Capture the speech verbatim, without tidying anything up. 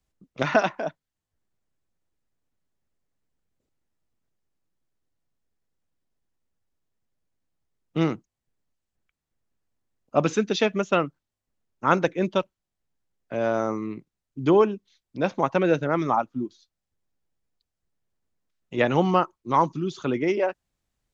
امم. اه بس انت شايف مثلا عندك انتر، آم، دول ناس معتمده تماما على الفلوس. يعني هم معاهم فلوس خليجيه.